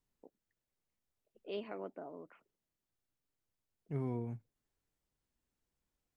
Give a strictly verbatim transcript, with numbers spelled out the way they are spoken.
Es agotador. Uh,